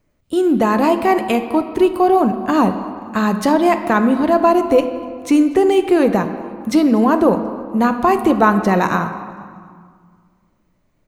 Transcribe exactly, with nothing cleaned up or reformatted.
ᱤᱧ ᱫᱟᱨᱟᱭ ᱠᱟᱱ ᱮᱠᱚᱛᱨᱤᱠᱚᱨᱚᱱ ᱟᱨ ᱟᱨᱡᱟᱣ ᱨᱮᱭᱟᱜ ᱠᱟᱹᱢᱤᱦᱚᱨᱟ ᱵᱟᱨᱮᱛᱮ ᱪᱤᱱᱛᱟᱹᱧ ᱟᱹᱭᱠᱟᱹᱣ ᱮᱫᱟ ᱡᱮ ᱱᱚᱶᱟ ᱫᱚ ᱱᱟᱯᱟᱭ ᱛᱮ ᱵᱟᱝ ᱪᱟᱞᱟᱜᱼᱟ ᱾